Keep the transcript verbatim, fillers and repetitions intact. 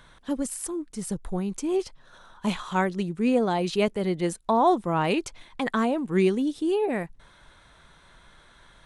I was so disappointed. I hardly realize yet that it is all right, and I am really here.